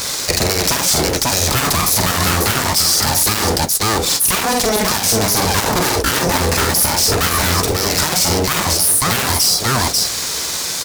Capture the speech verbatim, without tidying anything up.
Knowledge.